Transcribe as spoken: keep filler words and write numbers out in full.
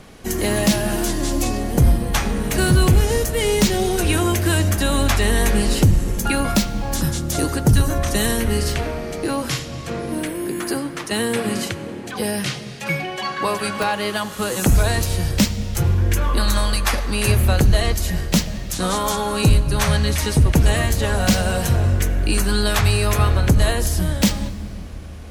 Yeah. Cause with me, no, you could do damage. You, you could do damage. You could do damage. Yeah. Worry about it, I'm putting pressure. You'll only cut me if I let you. No, we ain't doing this just for pleasure. Either learn me or I'm a lesson.